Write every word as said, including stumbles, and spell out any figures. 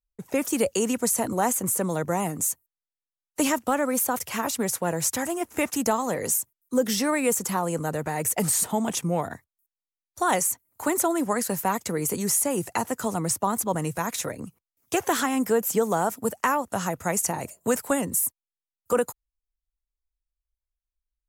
fifty to eighty percent less than similar brands. They have buttery soft cashmere sweaters starting at fifty dollars, luxurious Italian leather bags, and so much more. Plus, Quince only works with factories that use safe, ethical, and responsible manufacturing. Get the high-end goods you'll love without the high price tag with Quince. Go to